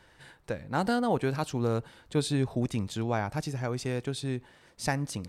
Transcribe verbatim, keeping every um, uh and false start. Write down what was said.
对，然后当然呢，我觉得它除了就是湖景之外啊，它其实还有一些就是山景，